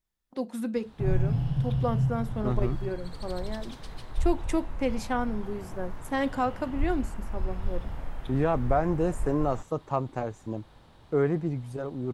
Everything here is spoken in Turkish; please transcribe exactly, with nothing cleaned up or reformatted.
dokuzu bekliyorum. Toplantıdan Hı sonra hı. bayılıyorum falan yani. Çok çok perişanım bu yüzden. Sen kalkabiliyor musun sabahları? Ya ben de senin aslında tam tersinim. Öyle bir güzel uyur